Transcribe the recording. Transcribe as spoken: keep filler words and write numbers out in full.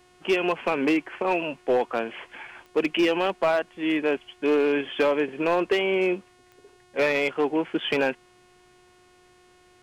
Que em Moçambique são poucas, porque a maior parte das pessoas jovens não tem eh, recursos financeiros